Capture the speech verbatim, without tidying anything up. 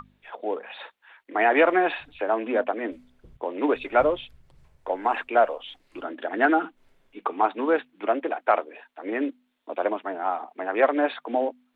y jueves. Mañana viernes será un día también con nubes y claros, con más claros durante la mañana y con más nubes durante la tarde. También notaremos mañana, mañana viernes como